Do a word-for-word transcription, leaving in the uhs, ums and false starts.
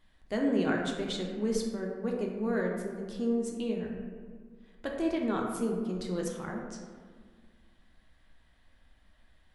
Then the archbishop whispered wicked words in the king's ear, but they did not sink into his heart.